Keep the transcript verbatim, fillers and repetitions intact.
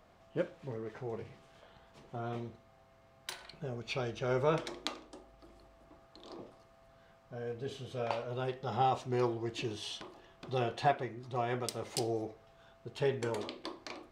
Yep, we're recording. Um, now we'll change over. And this is a, an eight and a half mil, which is the tapping diameter for the ten mil